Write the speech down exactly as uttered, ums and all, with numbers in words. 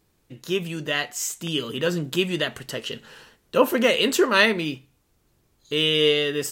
give you that steal. He doesn't give you that protection. Don't forget, Inter Miami, eh, this